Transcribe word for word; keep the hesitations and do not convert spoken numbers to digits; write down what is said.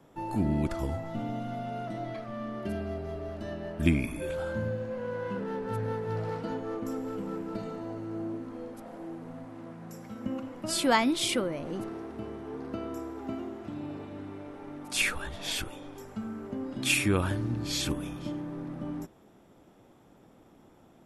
骨头绿了。泉水，泉水，泉水。